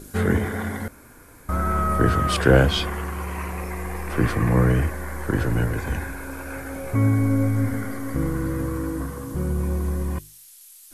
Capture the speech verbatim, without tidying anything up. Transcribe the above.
Free. Free from stress. Free from worry. Free from everything.